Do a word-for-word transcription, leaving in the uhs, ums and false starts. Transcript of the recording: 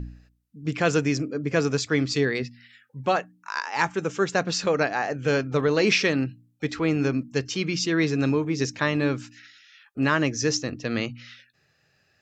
because of these because of the Scream series. But after the first episode, I, the the relation between the the T V series and the movies is kind of non-existent to me.